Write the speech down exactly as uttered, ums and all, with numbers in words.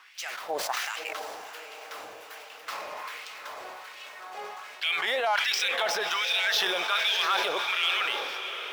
गंभीर आर्थिक संकट से जूझ रहे श्रीलंका के वहां के हुक्मरानों ने